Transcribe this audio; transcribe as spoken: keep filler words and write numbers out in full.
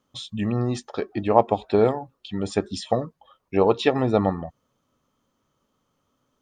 du ministre et du rapporteur, qui me satisfont, je retire mes amendements.